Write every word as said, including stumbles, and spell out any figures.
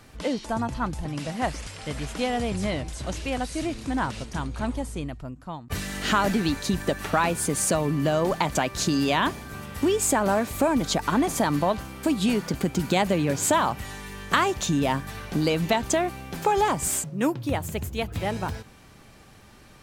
utan att handpenning behövs. Registrera dig nu och spela till rytmerna på tamtam casino punkt com. How do we keep the prices so low at IKEA? We sell our furniture unassembled for you to put together yourself. IKEA. Live better for less. Nokia sextioett elva.